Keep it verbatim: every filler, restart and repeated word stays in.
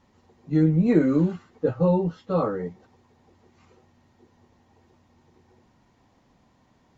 You knew the whole story.